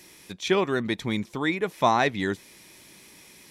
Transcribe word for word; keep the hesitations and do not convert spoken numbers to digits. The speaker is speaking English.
The children between three to five years